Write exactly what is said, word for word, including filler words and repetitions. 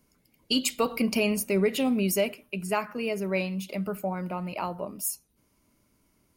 Each book contains the original music, exactly as arranged and performed on the albums.